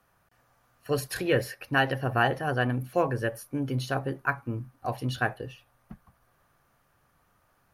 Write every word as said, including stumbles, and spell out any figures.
Frustriert knallt der Verwalter seinem Vorgesetzten den Stapel Akten auf den Schreibtisch.